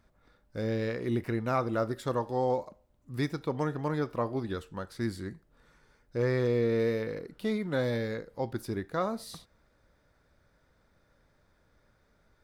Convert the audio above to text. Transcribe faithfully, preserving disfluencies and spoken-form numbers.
Ε, ειλικρινά, δηλαδή, ξέρω εγώ, δείτε το μόνο και μόνο για τα τραγούδια, ας πούμε, αξίζει. Ε, και είναι ο πιτσιρικάς